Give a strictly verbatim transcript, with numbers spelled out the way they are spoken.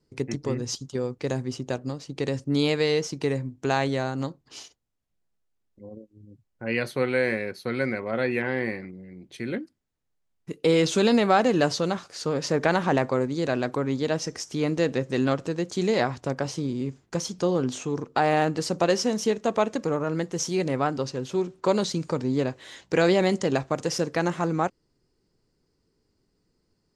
qué tipo Ujú. de sitio quieras visitar, ¿no? Si quieres nieve, si quieres playa, ¿no? Órale. Allá suele, suele nevar allá en, en Chile. Eh, suele nevar en las zonas so- cercanas a la cordillera. La cordillera se extiende desde el norte de Chile hasta casi, casi todo el sur. Eh, desaparece en cierta parte, pero realmente sigue nevando hacia el sur, con o sin cordillera. Pero obviamente en las partes cercanas al mar